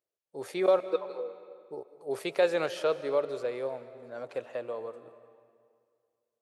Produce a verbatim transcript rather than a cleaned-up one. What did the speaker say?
وفي برضه وفي كازينو الشاطبي برضه زيهم من الأماكن الحلوة برضه.